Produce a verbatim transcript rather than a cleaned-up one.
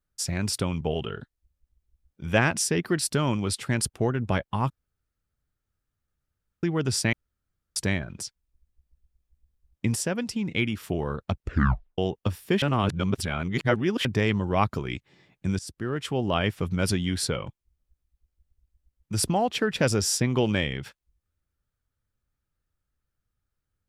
sandstone boulder. That sacred stone was transported by ox where the sand stands. In seventeen eighty-four, a people official de Miracoli in the spiritual life of Mezzo-Uso. The small church has a single nave,